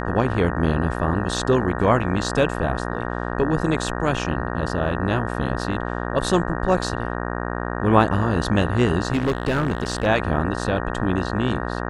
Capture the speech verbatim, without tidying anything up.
The white-haired man I found was still regarding me steadfastly, but with an expression, as I had now fancied, of some perplexity. When my eyes met his, he looked down at the staghound that sat between his knees.